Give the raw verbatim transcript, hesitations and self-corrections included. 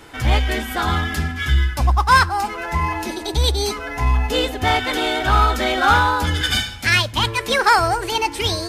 Pecker song. He's a pecking it all day long. I peck a few holes in a tree.